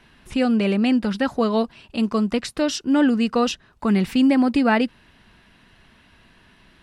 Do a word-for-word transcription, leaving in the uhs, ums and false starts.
de elementos de juego en contextos no lúdicos con el fin de motivar y